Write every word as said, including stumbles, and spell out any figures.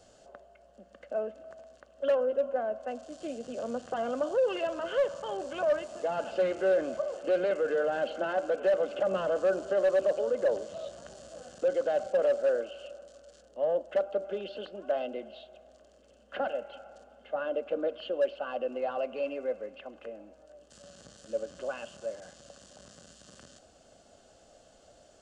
Ghost. Glory to God. Thank you, Jesus. You're Messiah. I'm holy. I'm oh, glory to God. God saved her and delivered her last night. The devil's come out of her and filled her with the Holy Ghost. Look at that foot of hers. All cut to pieces and bandaged. Cut it. Trying to commit suicide in the Allegheny River. Jumped in. And there was glass there.